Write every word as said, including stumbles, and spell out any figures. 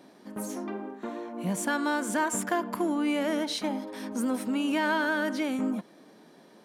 Ja sama zaskakuję się, znów mija dzień.